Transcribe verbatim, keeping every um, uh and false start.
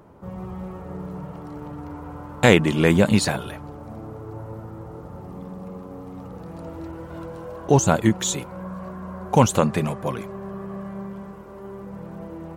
Äidille ja isälle. Osa yksi. Konstantinopoli.